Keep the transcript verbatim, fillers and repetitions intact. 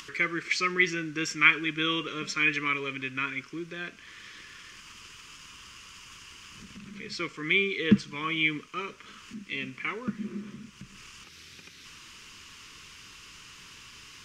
recovery. For some reason, this nightly build of Cyanogen eleven did not include that. Okay, so for me, it's volume up and power.